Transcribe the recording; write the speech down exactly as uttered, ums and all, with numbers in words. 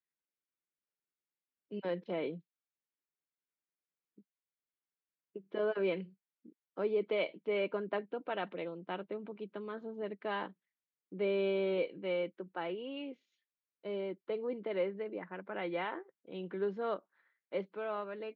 Okay, todo bien. Oye, te te contacto para preguntarte un poquito más acerca de de tu país. Eh, tengo interés de viajar para allá, e incluso es probable